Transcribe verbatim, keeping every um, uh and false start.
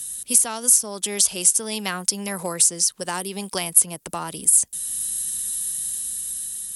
He saw the soldiers hastily mounting their horses without even glancing at the bodies.